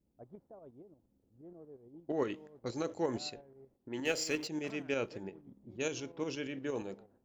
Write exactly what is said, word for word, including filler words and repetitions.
Ой, познакомься, меня с этими ребятами, я же тоже ребенок.